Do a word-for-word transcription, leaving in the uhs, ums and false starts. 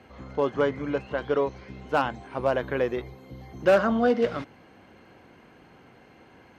پوځ وايي نولس ترهګرو ځان حواله کړی دی. دا هم وایي د